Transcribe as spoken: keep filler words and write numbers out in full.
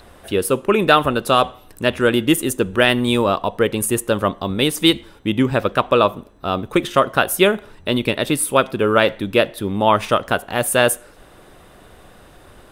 here. So pulling down from the top, naturally, this is the brand new uh, operating system from Amazfit. We do have a couple of um, quick shortcuts here, and you can actually swipe to the right to get to more shortcuts access.